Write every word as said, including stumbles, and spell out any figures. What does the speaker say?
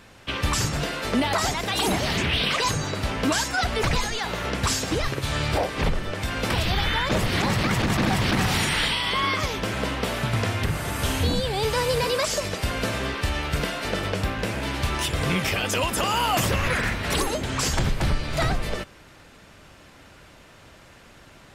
なかなかいい。ワクワクしちゃうよ。いや、これはどうですか？いい運動になりました。喧嘩上等。